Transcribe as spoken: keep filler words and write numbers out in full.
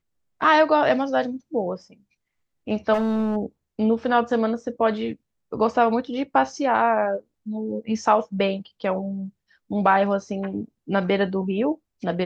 Ah, eu gosto. É uma cidade muito boa, assim. Então, no final de semana você pode. Eu gostava muito de passear no, em South Bank, que é um, um bairro assim na beira do rio, na